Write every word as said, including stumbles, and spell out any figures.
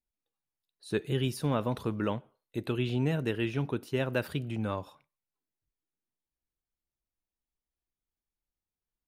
Ce hérisson à ventre blanc est originaire des régions côtières d'Afrique du Nord.